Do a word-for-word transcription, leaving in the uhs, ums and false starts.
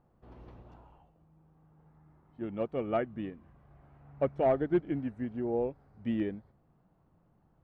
You're not a light being, a targeted individual being